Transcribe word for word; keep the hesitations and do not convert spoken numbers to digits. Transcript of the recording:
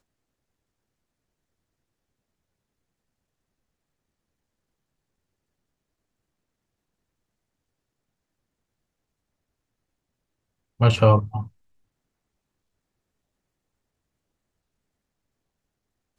ما شاء الله.